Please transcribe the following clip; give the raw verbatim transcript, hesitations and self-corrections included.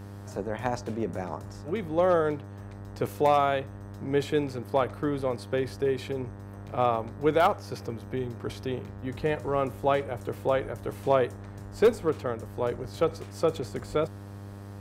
So there has to be a balance. We've learned to fly missions and fly crews on space station um, without systems being pristine. You can't run flight after flight after flight since return to flight with such, such a success.